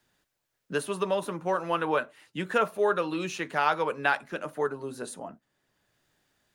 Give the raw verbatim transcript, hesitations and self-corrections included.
This was the most important one to win. You could afford to lose Chicago, but not you couldn't afford to lose this one.